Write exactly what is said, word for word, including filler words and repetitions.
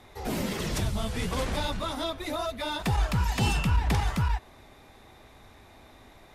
जहाँ भी होगा वहाँ भी होगा।